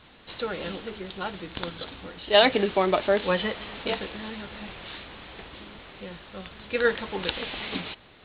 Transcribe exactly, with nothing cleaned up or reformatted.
Story. I don't think he was allowed to be born butt first. Yeah, our kid was born butt first. Was it? Yeah. Was it really? Okay. Yeah. Well, give her a couple minutes.